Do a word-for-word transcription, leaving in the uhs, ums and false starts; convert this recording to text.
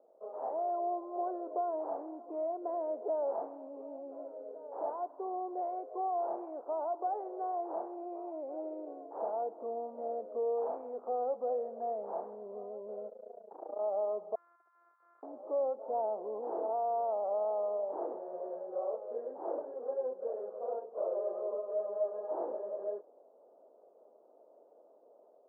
उम्मुल बनी के मैं जबी, क्या तुम्हें कोई खबर नहीं, क्या तुम्हें कोई खबर नहीं, अब को क्या हुआ।